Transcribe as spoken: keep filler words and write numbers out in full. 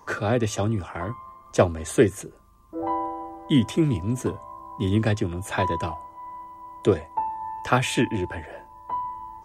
可爱的小女孩叫美穗子。一听名字，你应该就能猜得到，对，她是日本人。